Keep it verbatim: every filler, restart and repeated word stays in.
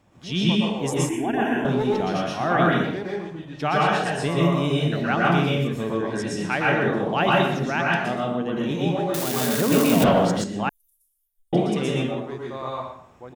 G is the one and only Josh Ari. Josh has been in and around the game for poker his entire life. He's racked up more than eighty-one million dollars in life.